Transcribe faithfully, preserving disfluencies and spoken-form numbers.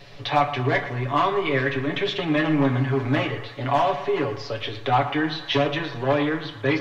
talk directly on the air to interesting men and women who've made it in all fields such as doctors, judges, lawyers, baseball